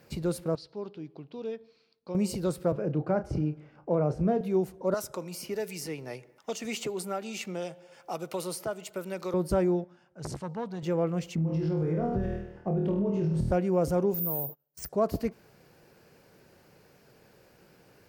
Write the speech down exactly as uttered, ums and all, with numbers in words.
Komisji do Spraw Sportu i Kultury, Komisji do Spraw Edukacji oraz Mediów oraz Komisji Rewizyjnej. Oczywiście uznaliśmy, aby pozostawić pewnego rodzaju swobodę działalności Młodzieżowej Rady, aby to młodzież ustaliła zarówno skład tych